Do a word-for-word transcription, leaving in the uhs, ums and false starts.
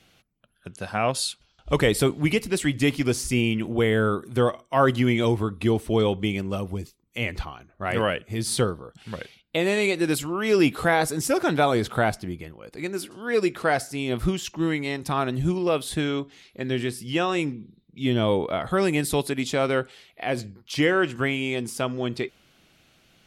at the house. Okay, so we get to this ridiculous scene where they're arguing over Guilfoyle being in love with Anton, right? Right. His server. Right. And then they get to this really crass, and Silicon Valley is crass to begin with. Again, this really crass scene of who's screwing Anton and who loves who, and they're just yelling, you know, uh, hurling insults at each other as Jared's bringing in someone to